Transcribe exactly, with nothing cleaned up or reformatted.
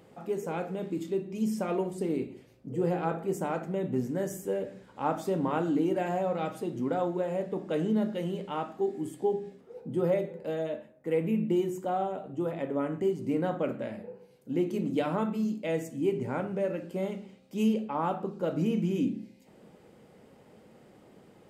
आपके साथ में पिछले तीस सालों से जो है आपके साथ में बिजनेस आपसे माल ले रहा है और आपसे जुड़ा हुआ है, तो कहीं ना कहीं आपको उसको जो है क्रेडिट डेज का जो है एडवांटेज देना पड़ता है। लेकिन यहाँ भी ऐसे ये ध्यान में रखें कि आप कभी भी